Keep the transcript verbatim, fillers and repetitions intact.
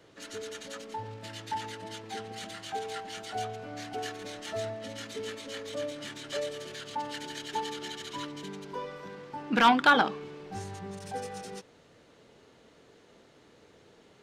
Brown color.